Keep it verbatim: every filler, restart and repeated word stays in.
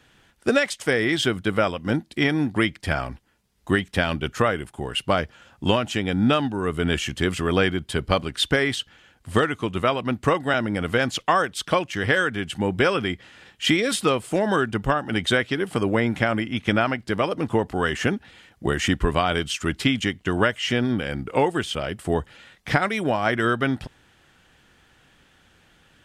The next phase of development in Greektown, Greektown, Detroit, of course, by launching a number of initiatives related to public space, vertical development, programming and events, arts, culture, heritage, mobility. She is the former department executive for the Wayne County Economic Development Corporation, where she provided strategic direction and oversight for countywide urban planning.